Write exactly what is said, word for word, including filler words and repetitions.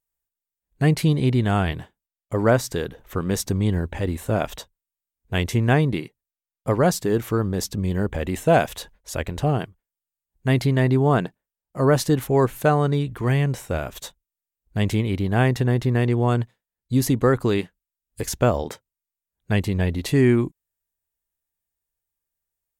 nineteen eighty-nine, arrested for misdemeanor petty theft. nineteen ninety, arrested for misdemeanor petty theft, second time. nineteen ninety-one, arrested for felony grand theft. nineteen eighty-nine to nineteen ninety-one, U C Berkeley, expelled. nineteen ninety-two,